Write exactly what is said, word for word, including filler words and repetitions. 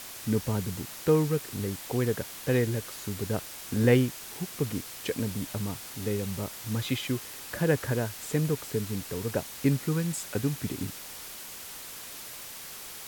ꯅꯨꯄꯥꯗꯨꯕꯨ ꯇꯔꯨꯛꯔꯛ ꯂꯩ ꯀꯣꯏꯔꯒ ꯇꯔꯦꯠꯂꯛ ꯁꯨꯕꯗ ꯂꯩ ꯍꯨꯛꯄꯒꯤ ꯆꯠꯅꯕꯤ ꯑꯃ ꯂꯩꯔꯝꯕ ꯃꯁꯤꯁꯨ ꯈꯔ ꯈꯔ ꯁꯦꯝꯗꯣꯛ ꯁꯦꯝꯖꯤꯟ ꯇꯧꯔꯒ ꯏꯟꯐ꯭ꯂꯨꯑꯦꯟꯁ ꯑꯗꯨꯝ ꯄꯤꯔꯛꯏ꯫